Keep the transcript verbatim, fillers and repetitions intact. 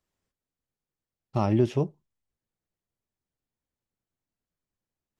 나 알려줘?